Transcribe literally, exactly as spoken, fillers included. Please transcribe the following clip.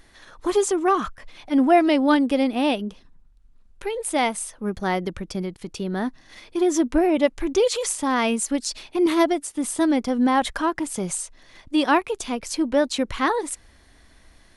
"What is a rock, and where may one get an egg?" "Princess," replied the pretended Fatima, "it is a bird of prodigious size which inhabits the summit of Mount Caucasus. The architects who built your palace